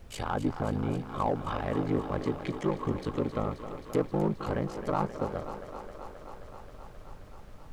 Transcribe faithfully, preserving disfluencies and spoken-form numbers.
ह्या दिसांनी हांव भायर जेवपाचेर कितलो खर्च करतां तें पळोवन खरेंच त्रास जाता.